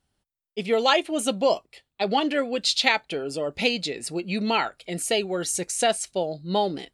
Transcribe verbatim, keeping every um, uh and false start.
If your life was a book, I wonder which chapters or pages would you mark and say were successful moments?